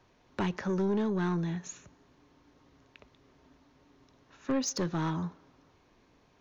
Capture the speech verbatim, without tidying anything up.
by Kaluna Wellness. First of all,